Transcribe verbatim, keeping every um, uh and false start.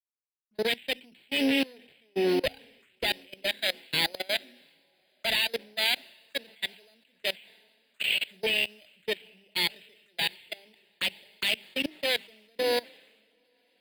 Melissa continues to step into her power, but I would love for the pendulum to just swing just the opposite direction. I, I think there's a little